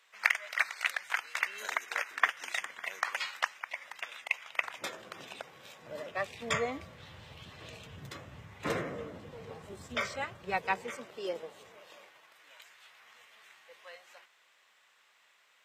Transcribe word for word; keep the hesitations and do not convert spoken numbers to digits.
Acá suben su silla y acá se sus piedras.